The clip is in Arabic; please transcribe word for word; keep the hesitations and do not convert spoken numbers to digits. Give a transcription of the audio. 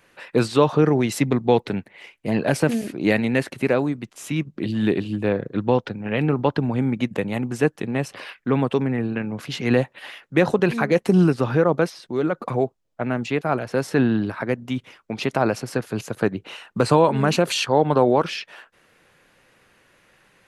الظاهر ويسيب الباطن. يعني للأسف، مم. يعني ناس كتير قوي بتسيب ال ال الباطن، لأن الباطن مهم جدا. يعني بالذات الناس اللي هم تؤمن إن إنه مفيش إله، بياخد مم. الحاجات الظاهرة بس ويقول لك أهو أنا مشيت على أساس الحاجات دي، ومشيت على أساس الفلسفة دي. بس هو ما مم. شافش، هو ما دورش